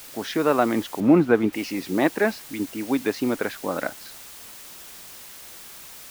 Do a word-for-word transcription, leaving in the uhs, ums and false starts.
Equació d'elements comuns de vint-i-sis metres, vint-i-vuit decímetres quadrats.